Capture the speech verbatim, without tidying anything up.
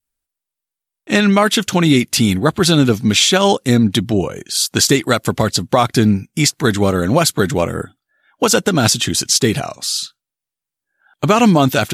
In March of twenty eighteen, Representative Michelle M. Du Bois, the state rep for parts of Brockton, East Bridgewater, and West Bridgewater, was at the Massachusetts State House. About a month after